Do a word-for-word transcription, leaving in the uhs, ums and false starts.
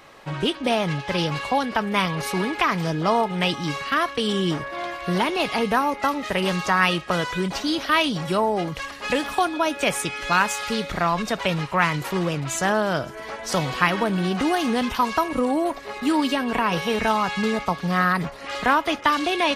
บิ๊กเบนเตรียมโค่นตำแหน่งศูนย์การเงินโลกในอีกห้าปีและเน็ตไอดอลต้องเตรียมใจเปิดพื้นที่ให้โยลหรือคนวัยเจ็ดสิบ plus ที่พร้อมจะเป็นแกรนด์ฟลูเอนเซอร์ส่งท้ายวันนี้ด้วยเงินทองต้องรู้อยู่อย่างไรให้รอดเมื่อตกงานรอติดตามได้ใน